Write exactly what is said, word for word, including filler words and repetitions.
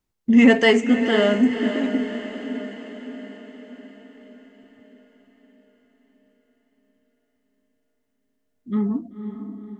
Eu tô escutando. Uhum.